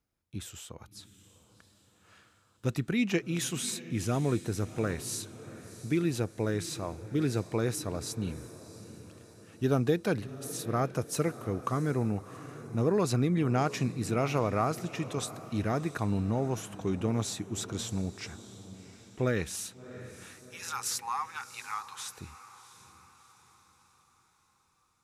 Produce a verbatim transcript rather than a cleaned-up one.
Isusovac. Da ti priđe Isus i zamolite za ples, bili zaplesao, bili zaplesala s njim. Jedan detalj s vrata crkve u Kamerunu na vrlo zanimljiv način izražava različitost i radikalnu novost koju donosi uskrsnuće. Ples, izraz slavlja i radosti.